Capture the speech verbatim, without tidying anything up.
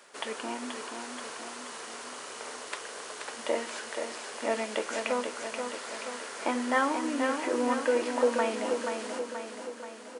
Regain, regain, regain. Desk, desk. Your index stop, stop, stop. And now, and now, if you want to echo my name, my name, my name, my name.